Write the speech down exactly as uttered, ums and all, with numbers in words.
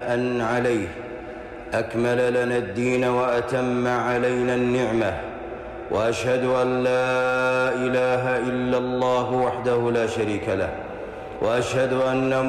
أن عليه أكمل لنا الدين وأتم علينا النعمة، وأشهد أن لا إله إلا الله وحده لا شريك له، وأشهد أن